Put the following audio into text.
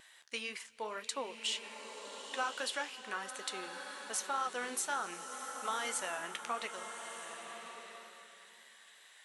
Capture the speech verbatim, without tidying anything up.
The youth bore a torch. Glaucus recognized the two as father and son, miser and prodigal.